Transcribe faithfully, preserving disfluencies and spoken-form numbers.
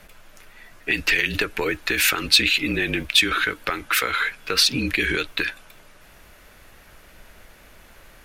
Ein Teil der Beute fand sich in einem Zürcher Bankfach, das ihm gehörte.